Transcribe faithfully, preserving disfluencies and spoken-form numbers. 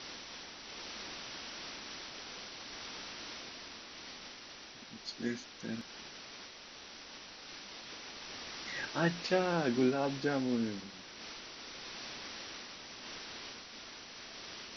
अच्छा, गुलाब जामुन।